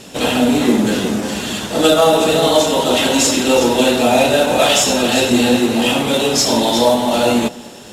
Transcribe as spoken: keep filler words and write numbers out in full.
حميد مجيد. أما بعد فإن أصدق الحديث كتاب الله تعالى وأحسن الهدي هدي محمد صلى الله عليه وسلم